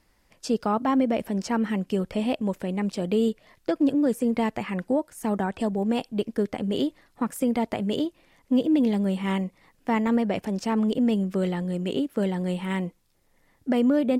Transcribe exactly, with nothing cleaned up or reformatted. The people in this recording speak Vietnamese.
Chỉ có ba mươi bảy phần trăm Hàn Kiều thế hệ một phẩy năm trở đi, tức những người sinh ra tại Hàn Quốc sau đó theo bố mẹ định cư tại Mỹ hoặc sinh ra tại Mỹ, nghĩ mình là người Hàn, và năm mươi bảy phần trăm nghĩ mình vừa là người Mỹ vừa là người Hàn. bảy mươi đến